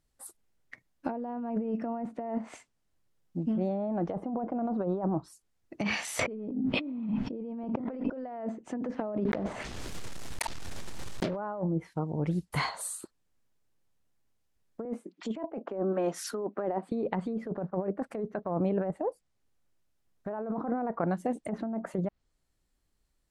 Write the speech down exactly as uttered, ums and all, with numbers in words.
Hola Magdi, ¿cómo estás? Mm. Bien, ya hace un buen que no nos veíamos. Sí. Y dime, ¿qué películas son tus favoritas? Wow, mis favoritas. Pues fíjate que me súper así, así súper favoritas que he visto como mil veces, pero a lo mejor no la conoces, es una que se llama